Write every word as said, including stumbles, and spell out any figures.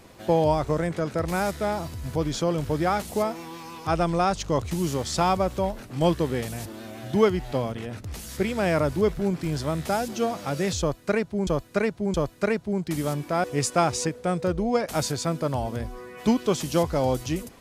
Un po' a corrente alternata, un po' di sole, un po' di acqua. Adam Lachko ha chiuso sabato molto bene, due vittorie. Prima era due punti in svantaggio, adesso ha tre punti, tre punti, tre punti di vantaggio e sta a settantadue a sessantanove. Tutto si gioca oggi